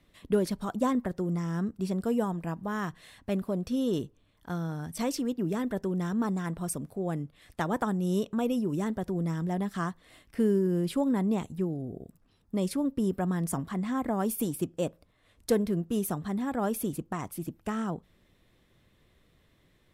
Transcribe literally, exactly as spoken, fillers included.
โดยเฉพาะย่านประตูน้ำดิฉันก็ยอมรับว่าเป็นคนที่ใช้ชีวิตอยู่ย่านประตูน้ำมานานพอสมควรแต่ว่าตอนนี้ไม่ได้อยู่ย่านประตูน้ำแล้วนะคะคือช่วงนั้นเนี่ยอยู่ในช่วงปีประมาณสองพันห้าร้อยสี่สิบเอ็ดจนถึงปีสองพันห้าร้อยสี่สิบแปด สี่สิบเก้า